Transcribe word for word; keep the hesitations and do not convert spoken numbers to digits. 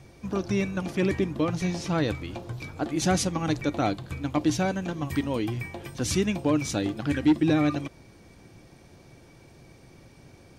protein ng Philippine Bonsai Society at isa sa mga nagtatag ng kapisanan ng mga Pinoy sa sining bonsai na kinabibilangan ng